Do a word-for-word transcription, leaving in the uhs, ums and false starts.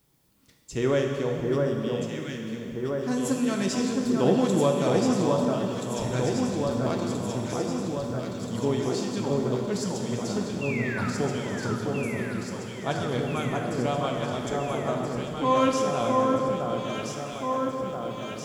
제이와이피용, 제이와이피용, 제이와이피용, 한승연의 시즌 너무 좋았다, 너무 좋았다. 제가 너무 좋았다, 너무 좋았다. 이거 이거 시즌 오보다 훨씬 재밌다. 아니 웬만 드라마나 드라마나 훨씬 나아요.